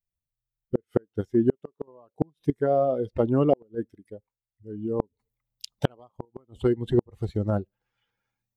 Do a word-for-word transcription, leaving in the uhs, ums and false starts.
Perfecto. Si yo toco acústica, española o eléctrica. Eh, Yo trabajo, bueno, soy músico profesional